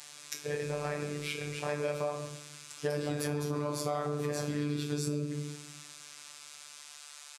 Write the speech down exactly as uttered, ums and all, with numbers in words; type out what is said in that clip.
in einem schönen Scheinwerfer. Ja, hierzu muss man auch sagen, was viele nicht wissen.